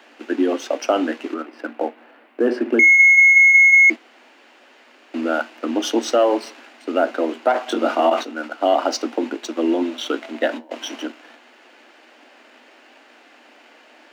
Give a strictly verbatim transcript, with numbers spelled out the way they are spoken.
the video, so I'll try and make it really simple. Basically, the, the muscle cells, so that goes back to the heart, and then the heart has to pump it to the lungs so it can get more oxygen.